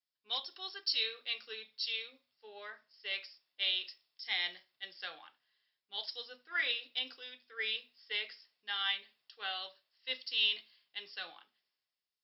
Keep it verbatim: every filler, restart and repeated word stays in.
Multiples of two include two, four, six, eight, ten, and so on. Multiples of three include three, six, nine, twelve, fifteen, and so on.